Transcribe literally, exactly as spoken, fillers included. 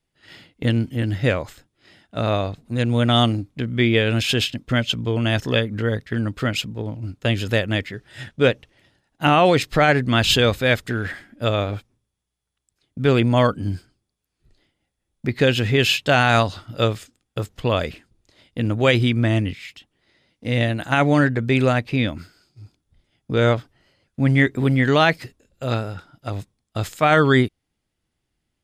in in health. Uh, then went on to be an assistant principal, an athletic director, and a principal, and things of that nature. But I always prided myself after uh, Billy Martin because of his style of of play and the way he managed, and I wanted to be like him. Well, when you're when you're like uh, a a fiery